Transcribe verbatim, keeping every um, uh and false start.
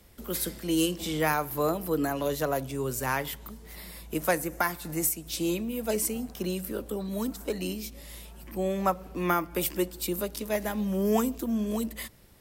Eu sou cliente já há van, vou na loja lá de Osasco e fazer parte desse time vai ser incrível. Eu estou muito feliz e com uma, uma perspectiva que vai dar muito, muito...